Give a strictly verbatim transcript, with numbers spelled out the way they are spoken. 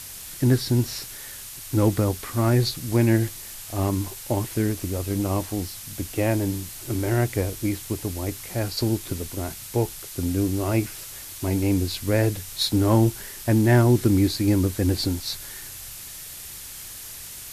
Innocence Nobel Prize winner, um, author. The other novels began in America, at least, with The White Castle, To the Black Book, The New Life, My Name is Red, Snow, and now The Museum of Innocence.